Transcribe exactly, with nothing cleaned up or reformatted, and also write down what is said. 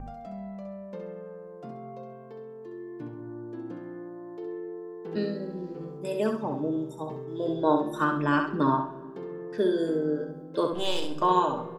อืมในเรื่องของมุมของมุมมองความรักเนาะคือตัวพี่เองก็